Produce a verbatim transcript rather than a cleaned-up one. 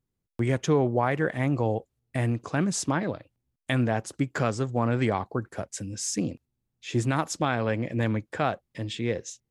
We get to a wider angle and Clem is smiling. And that's because of one of the awkward cuts in the scene. She's not smiling, and then we cut and she is.